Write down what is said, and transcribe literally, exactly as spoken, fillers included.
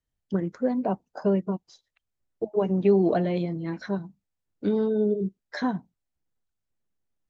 เหมือนเพื่อนแบบเคยแบบอวนอยู่อะไรอย่างเงี้ยค่ะอืมค่ะ